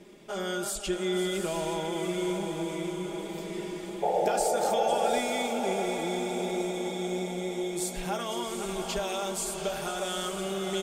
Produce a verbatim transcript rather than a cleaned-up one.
از که ایرانی دست خالی نیست، هر آن کس به حرم